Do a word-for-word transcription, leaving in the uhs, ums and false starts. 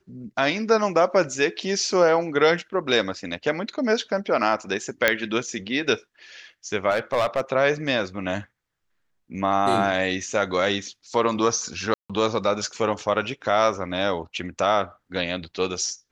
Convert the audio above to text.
ainda não dá para dizer que isso é um grande problema, assim, né? Que é muito começo de campeonato, daí você perde duas seguidas, você vai pra lá para trás mesmo, né? Sim. Mas agora aí foram duas, jo- duas rodadas que foram fora de casa, né? O time tá ganhando todas.